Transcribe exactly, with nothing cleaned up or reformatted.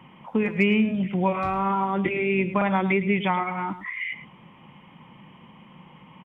crever, ils voient les, voilà, les gens.